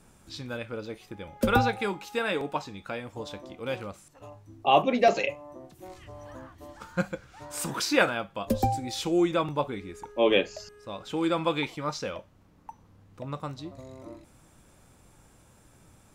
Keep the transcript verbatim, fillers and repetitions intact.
死んだね、フラジャケ着てても。フラジャケを着てないオパシに火炎放射器お願いします。あぶり出せ即死やな、やっぱ。次焼夷弾爆撃ですよ。 OK です。さあ焼夷弾爆撃来ましたよ。どんな感じ？